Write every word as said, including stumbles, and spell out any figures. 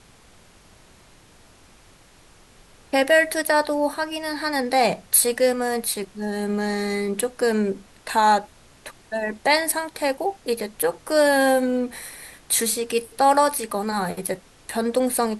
개별 투자도 하기는 하는데, 지금은, 지금은 조금 다 돈을 뺀 상태고, 이제 조금 주식이 떨어지거나, 이제 변동성이